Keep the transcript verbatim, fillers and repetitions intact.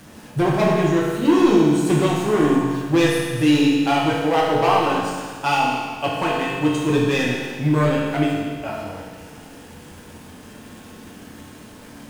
The Republicans refused to go through with the uh, with Barack Obama's um, appointment, which would have been Merlin. I mean, uh,